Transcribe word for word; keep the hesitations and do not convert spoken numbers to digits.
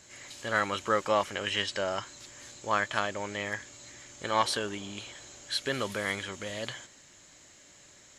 That arm was broke off and it was just uh, wire tied on there. And also the spindle bearings were bad.